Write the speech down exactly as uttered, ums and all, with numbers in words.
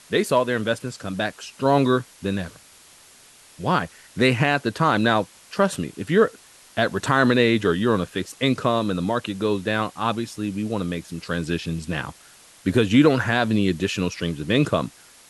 they saw their investments come back stronger than ever. Why? They had the time. Now, trust me, if you're at retirement age or you're on a fixed income and the market goes down, obviously we want to make some transitions now because you don't have any additional streams of income.